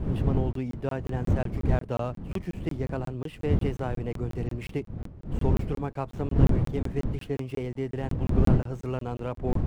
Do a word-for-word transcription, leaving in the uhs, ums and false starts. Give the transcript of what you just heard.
Müslüman olduğu iddia edilen Selçuk Erdağ suçüstü yakalanmış ve cezaevine gönderilmişti. Soruşturma kapsamında ülke müfettişlerince elde edilen bulgularla hazırlanan rapor,